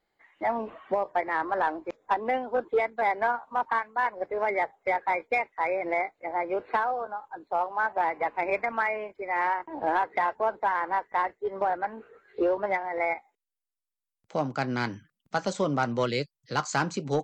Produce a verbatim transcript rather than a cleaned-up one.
ยังบอกไปหนามาหลังอันนึงคนเสียนแผ่นเนาะมาผ่านบ้านก็ถือว่าอยากอยากให้แก้ไขแหละอยากให้ยุดเช้าเนาะอันสองมากอะอยากให้เห็นทำไมสินะรักษาความสะอาดรักษากินบ่อยมันผิวมันยังไงแหละพร้อมกันนั้นประชาชนบ้านบ่อเหล็กหลักสามสิบหก